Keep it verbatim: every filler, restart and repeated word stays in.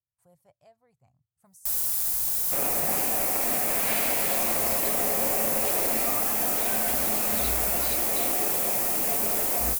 with everything from